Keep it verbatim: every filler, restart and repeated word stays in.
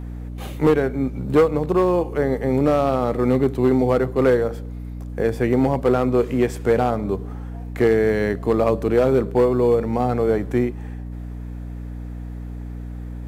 Mire, yo, nosotros en, en una reunión que tuvimos varios colegas, eh, seguimos apelando y esperando que con las autoridades del pueblo hermano de Haití